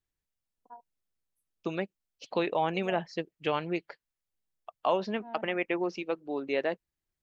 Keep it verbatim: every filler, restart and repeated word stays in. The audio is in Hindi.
हाँ। तुम्हें कोई और नहीं मिला हाँ। सिर्फ जॉन विक? और उसने हाँ। अपने हाँ। बेटे को उसी वक्त बोल दिया था